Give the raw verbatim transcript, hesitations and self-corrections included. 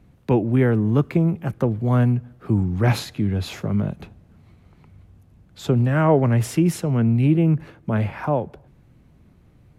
but we are looking at the one who rescued us from it. So now when I see someone needing my help,